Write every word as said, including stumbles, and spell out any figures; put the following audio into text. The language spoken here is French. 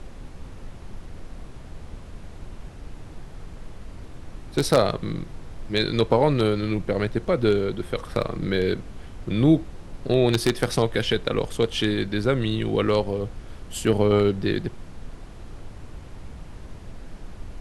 C'est ça, mmh, mais nos parents ne ne nous permettaient pas de de faire ça, mais nous, on essayait de faire ça en cachette, alors soit chez des amis ou alors, heu, sur, heu, des des